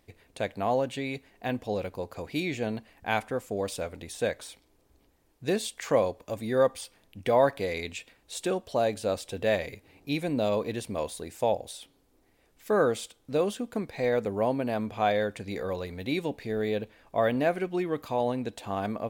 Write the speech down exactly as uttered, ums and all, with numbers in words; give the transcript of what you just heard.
technology, and political cohesion after four seventy-six. This trope of Europe's Dark Age still plagues us today, even though it is mostly false. First, those who compare the Roman Empire to the early medieval period are inevitably recalling the time of